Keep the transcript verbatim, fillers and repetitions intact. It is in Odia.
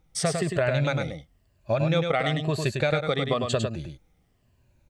ମାଂସାଶୀ ପ୍ରାଣୀମାନେ ଅନ୍ୟ ପ୍ରାଣୀଙ୍କୁ ଶିକାର କରି ବଞ୍ଚନ୍ତି।